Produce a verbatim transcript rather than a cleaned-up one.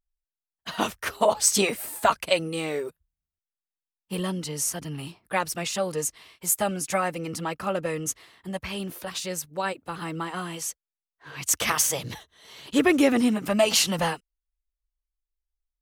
Of course you fucking knew. He lunges suddenly, grabs my shoulders, his thumbs driving into my collarbones, and the pain flashes white behind my eyes. It's Qasim. You've been giving him information about...